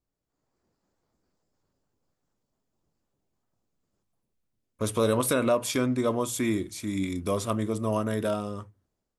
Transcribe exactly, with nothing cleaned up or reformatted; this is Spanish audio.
Pues podríamos tener la opción, digamos, si, si dos amigos no van a ir a,